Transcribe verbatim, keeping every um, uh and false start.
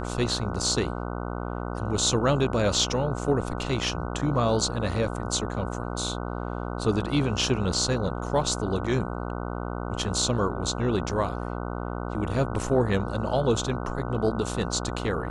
facing the sea, and was surrounded by a strong fortification two miles and a half in circumference, so that even should an assailant cross the lagoon, which in summer was nearly dry, he would have before him an almost impregnable defense to carry.